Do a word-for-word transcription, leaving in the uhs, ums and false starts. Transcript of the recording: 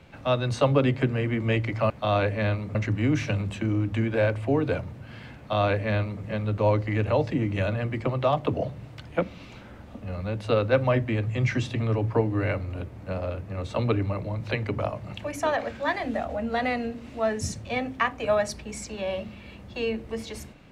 uh, then somebody could maybe make a con uh, and contribution to do that for them. Uh, and, and the dog could get healthy again and become adoptable. Yep. You know, that's, uh, that might be an interesting little program that, uh, you know, somebody might want to think about. We saw that with Lennon, though. When Lennon was in at the O S P C A, he was just